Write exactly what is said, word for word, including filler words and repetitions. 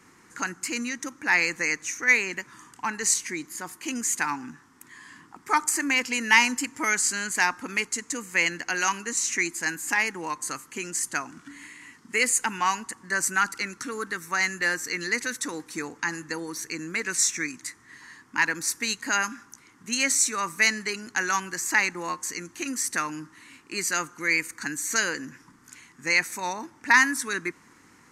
continue to ply their trade on the streets of Kingstown. Approximately ninety persons are permitted to vend along the streets and sidewalks of Kingstown. This amount does not include the vendors in Little Tokyo and those in Middle Street. Madam Speaker, the issue of vending along the sidewalks in Kingstown is of grave concern. Therefore, plans will be